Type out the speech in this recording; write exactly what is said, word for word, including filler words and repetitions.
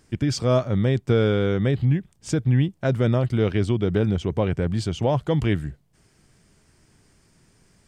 sécurité sera maintenue cette nuit, advenant que le réseau de Bell ne soit pas rétabli ce soir comme prévu.